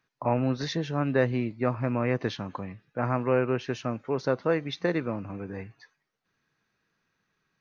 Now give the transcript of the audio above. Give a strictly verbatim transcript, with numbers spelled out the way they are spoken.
آموزششان دهید یا حمایتشان کنید. به همراه رشدشان فرصتهای بیشتری به آنها بدهید.